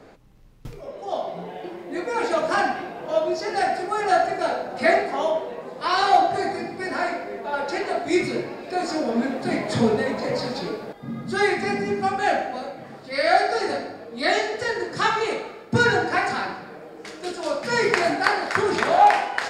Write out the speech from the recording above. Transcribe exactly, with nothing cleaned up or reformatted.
有没有小看？我们现在为了这个甜头，啊，被被他啊牵着鼻子，这是我们最蠢的一件事情。所以在这方面，我绝对的严正的抗议，不能开采，这是我最简单的诉求。